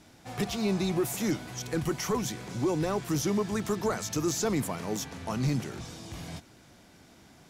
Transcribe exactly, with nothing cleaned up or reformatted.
Pitchy Indy refused, and Petrosian will now presumably progress to the semifinals unhindered.